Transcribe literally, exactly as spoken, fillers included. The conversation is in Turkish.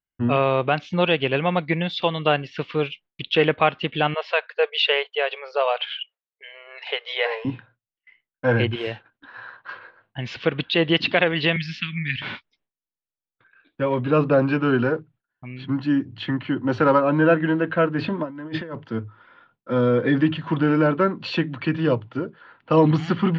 Ee, Hı. Ben sizin oraya gelelim ama günün sonunda hani sıfır bütçeyle parti planlasak da bir şeye ihtiyacımız da var. Hmm, hediye. Ney? Evet. Hediye. Hani sıfır bütçe hediye çıkarabileceğimizi sanmıyorum. Ya o biraz bence de öyle. Hmm, Şimdi çünkü mesela ben anneler gününde kardeşim anneme şey yaptı. Ee, evdeki kurdelelerden çiçek buketi yaptı. Tamam, bu hı. sıfır